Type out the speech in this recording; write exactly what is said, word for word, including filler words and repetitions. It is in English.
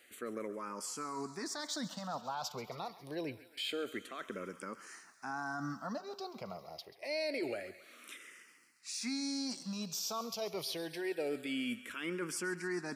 for a little while. So this actually came out last week. I'm not really sure if we talked about it though. Um, or maybe it didn't come out last week. Anyway, she needs some type of surgery, though the kind of surgery that